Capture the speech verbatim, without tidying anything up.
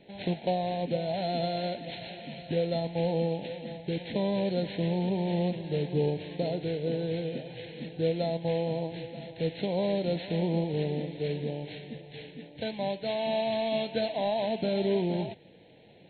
قابل دلمو به تو رسون به گفتده دلمو به تو رسون به گفت به ما داد آبرو